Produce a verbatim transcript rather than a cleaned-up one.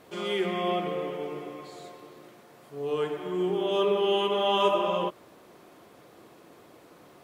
For you alone are the